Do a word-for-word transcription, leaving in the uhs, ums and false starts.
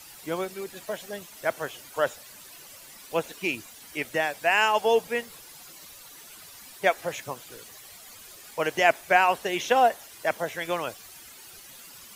You know what I mean with this pressure thing? That pressure's pressing. What's the key? If that valve opens, that pressure comes through. But if that valve stays shut, that pressure ain't going away.